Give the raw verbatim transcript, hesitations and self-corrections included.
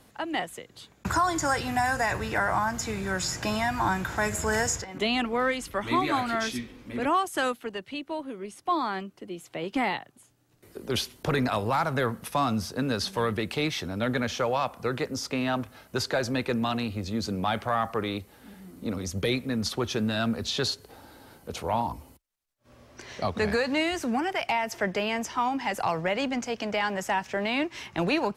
a message. I'm calling to let you know that we are on to your scam on Craigslist. And Dan worries for maybe homeowners, but also for the people who respond to these fake ads. They're putting a lot of their funds in this for a vacation, and they're going to show up. They're getting scammed. This guy's making money. He's using my property. You know, he's baiting and switching them. It's just, it's wrong. Okay. The good news, one of the ads for Dan's home has already been taken down this afternoon, and we will